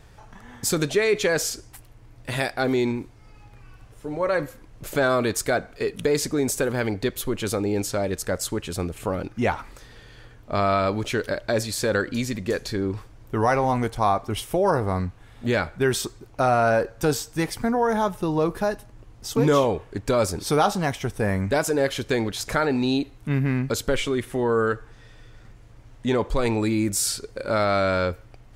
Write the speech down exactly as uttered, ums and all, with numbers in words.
So the J H S, ha I mean, from what I've found, it's got, it basically instead of having dip switches on the inside, it's got switches on the front. Yeah. Uh, which are, as you said, are easy to get to. They're right along the top. There's four of them. Yeah. There's, uh, does the Expandora have the low cut switch? No, it doesn't. So that's an extra thing. That's an extra thing, which is kind of neat, mm-hmm. especially for, you know, playing leads. Uh,